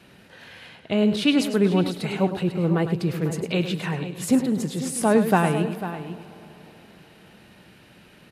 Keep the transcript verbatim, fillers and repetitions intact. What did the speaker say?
And she just really wanted to help people and make a difference and educate. The symptoms are just so vague.